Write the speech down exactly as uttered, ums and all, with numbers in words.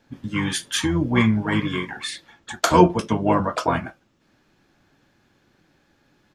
used two-wing radiators to cope with the warmer climate.